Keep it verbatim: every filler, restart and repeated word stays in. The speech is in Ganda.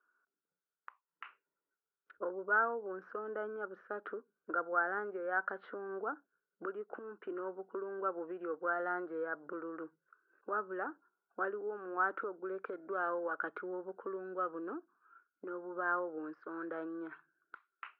Obubaawo bunsondannya busatu nga bwa langi eya kacungwa buli kumpi n'obukulungwa bubiri obwa langi eya bbululu. Wabula waliwo omuwaatu ogulekeddwawo wakati w'obukulungwa buno n'obubaawo bunsondannya.